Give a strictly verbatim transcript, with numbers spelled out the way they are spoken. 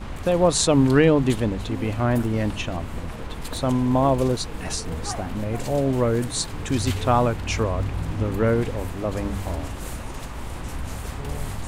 There was some real divinity behind the enchantment, some marvelous essence that made all roads to Zitala trod, the road of loving all.